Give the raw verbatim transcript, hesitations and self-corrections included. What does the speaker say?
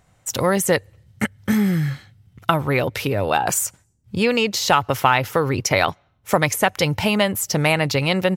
Or is it a real P O S? You need Shopify for retail. From accepting payments to managing inventory